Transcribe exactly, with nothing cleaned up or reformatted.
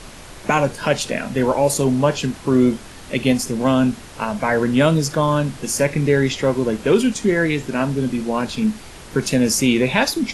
about a touchdown. They were also much improved against the run. Uh, Byron Young is gone. The secondary struggle. Like, those are two areas that I'm going to be watching for Tennessee. They have some